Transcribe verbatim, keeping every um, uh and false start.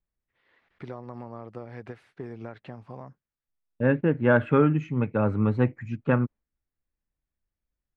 Planlamalarda, hedef belirlerken falan. Evet, evet, ya şöyle düşünmek lazım. Mesela küçükken